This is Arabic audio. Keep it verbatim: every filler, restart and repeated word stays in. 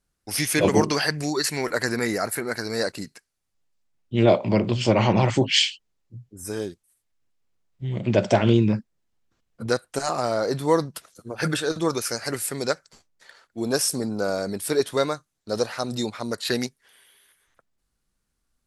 وفي فيلم طب برضه بحبه اسمه الأكاديمية، عارف فيلم الأكاديمية أكيد. لا برضه بصراحة ما اعرفوش. ازاي؟ ده بتاع مين ده؟ ده بتاع ادوارد. ما بحبش ادوارد بس كان حلو في الفيلم ده. وناس من من فرقة واما، نادر حمدي ومحمد شامي.